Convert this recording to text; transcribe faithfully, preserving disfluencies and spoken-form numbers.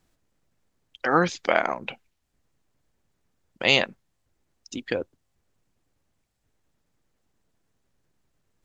Earthbound. Man, deep cut.